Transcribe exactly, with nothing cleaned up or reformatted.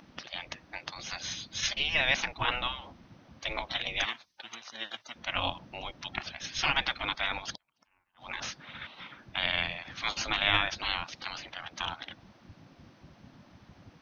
cliente. Entonces, sí, de vez en cuando tengo que lidiar con el cliente, pero muy pocas veces. Solamente cuando tenemos algunas eh, funcionalidades nuevas que hemos implementado en el